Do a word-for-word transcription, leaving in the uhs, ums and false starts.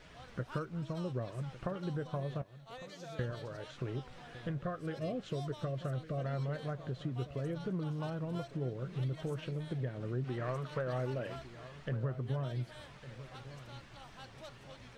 The curtains on the rod, partly because I there where I sleep, and partly also because I thought I might like to see the play of the moonlight on the floor in the portion of the gallery beyond where I lay, and where the blinds